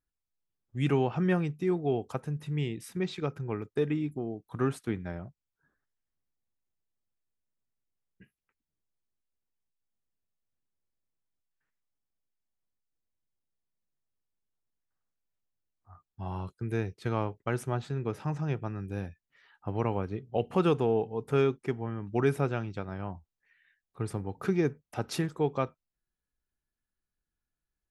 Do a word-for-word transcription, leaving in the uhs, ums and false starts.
위로 한 명이 띄우고 같은 팀이 스매시 같은 걸로 때리고 그럴 수도 있나요? 아, 근데 제가 말씀하시는 거 상상해 봤는데, 아, 뭐라고 하지? 엎어져도 어떻게 보면 모래사장이잖아요. 그래서 뭐 크게 다칠 것 같,